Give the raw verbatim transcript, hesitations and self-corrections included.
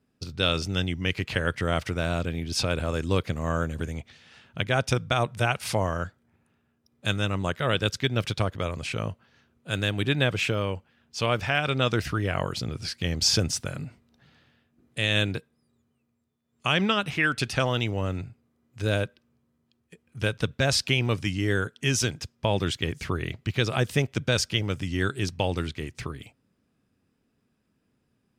it does. And then you make a character after that and you decide how they look and are and everything. I got to about that far. And then I'm like, all right, that's good enough to talk about on the show. And then we didn't have a show. So I've had another three hours into this game since then. And I'm not here to tell anyone that that the best game of the year isn't Baldur's Gate three, because I think the best game of the year is Baldur's Gate three.